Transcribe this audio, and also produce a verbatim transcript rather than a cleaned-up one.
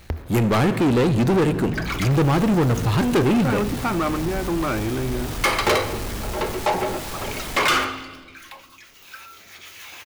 என் வாழ்க்கையில இதுவரைக்கும் இந்த மாதிரி ஒன்ன பார்த்ததே இல்லை.